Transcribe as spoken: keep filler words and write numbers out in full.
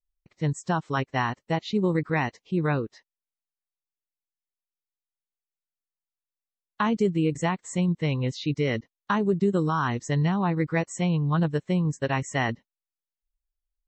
and stuff like that, that she will regret, he wrote. I did the exact same thing as she did. I would do the lives and now I regret saying one of the things that I said.